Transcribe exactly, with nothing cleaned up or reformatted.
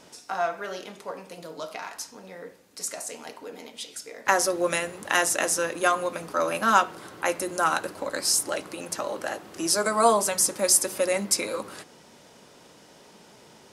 a really important thing to look at when you're discussing like women in Shakespeare. As a woman, as as a young woman growing up, I did not, of course, like being told that these are the roles I'm supposed to fit into.